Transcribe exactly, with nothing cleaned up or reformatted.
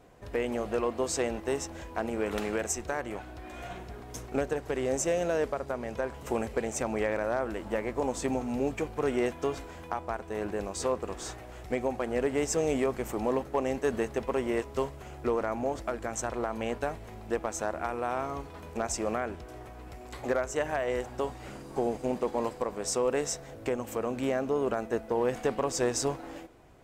desempeño de los docentes a nivel universitario. Nuestra experiencia en la departamental fue una experiencia muy agradable, ya que conocimos muchos proyectos aparte del de nosotros. Mi compañero Jason y yo, que fuimos los ponentes de este proyecto, logramos alcanzar la meta de pasar a la nacional. Gracias a esto, junto con los profesores que nos fueron guiando durante todo este proceso,